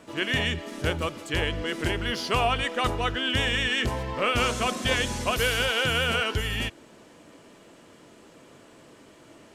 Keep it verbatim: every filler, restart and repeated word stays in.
вели. Этот день мы приближали, как могли, этот день победы.